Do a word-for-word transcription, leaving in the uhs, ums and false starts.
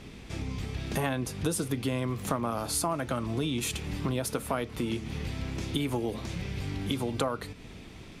And this is the game from uh, Sonic Unleashed, when he has to fight the evil, evil dark